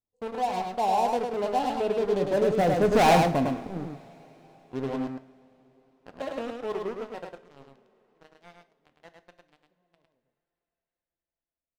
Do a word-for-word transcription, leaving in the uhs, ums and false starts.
சொல்ற அந்த ஆதரத்துலதான் அங்க இருக்கக்கூடிய போலீஸ் ஆஃபீஸர்ஸ் ஆக்ட் பண்ணணும். இது ஒண்ணு. ஒரு